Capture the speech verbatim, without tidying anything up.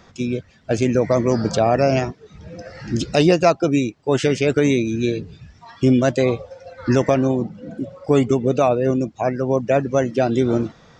की है असीं लोगों को बचा रहे हैं। अजे तक भी कोशिश एक ही है हिम्मत है लोगों को कोई डुबदा हो उन्हें फड़ लवो डेड बॉडी जाती